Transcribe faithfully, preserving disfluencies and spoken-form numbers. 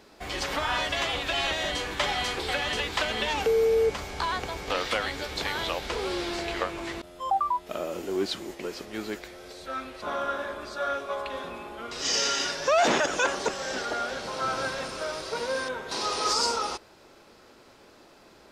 It's Friday then, Saturday, Sunday. The very good teams off. Thank you very much. Uh, Lewis will play some music. Sometimes I look in